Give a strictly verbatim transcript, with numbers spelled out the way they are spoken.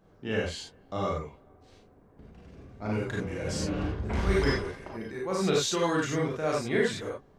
Yes. Oh. I knew it couldn't be us. Wait, wait, wait. It wasn't a storage room a thousand years ago.